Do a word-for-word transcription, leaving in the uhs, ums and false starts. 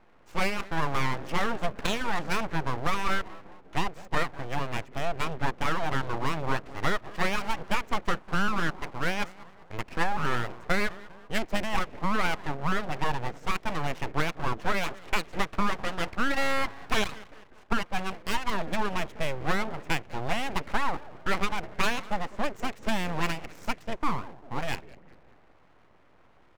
Safe for uh, Joseph Ayers into the roller. Good step for U M H B. Then broke out in the run work for that traffic. That's up the corner at the grass. McKellar and Tape. U T D up through after room to go to the second. And we should break more tracks. Catch the curve in the corner. Stripping an out of U M H B room to take the lead. The crew are headed back to the Sweet sixteen, winning sixty-five.